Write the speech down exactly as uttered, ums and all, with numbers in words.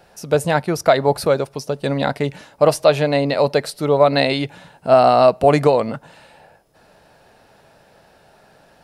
Bez nějakého skyboxu je to v podstatě jenom nějaký roztažený, neotexturovaný uh, polygon.